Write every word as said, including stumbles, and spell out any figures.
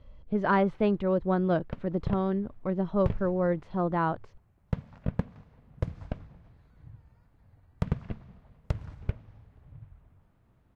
His eyes thanked her with one look for the tone or the hope her words held out.